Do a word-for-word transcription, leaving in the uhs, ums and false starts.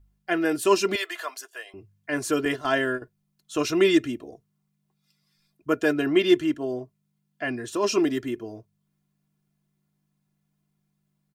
And then social media becomes a thing. And so they hire social media people. But then their media people and their social media people